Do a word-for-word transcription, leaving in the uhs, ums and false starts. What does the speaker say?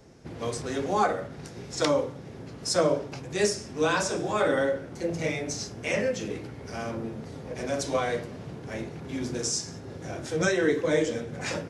mostly of water. So, so this glass of water contains energy, um, and that's why I use this uh, familiar equation.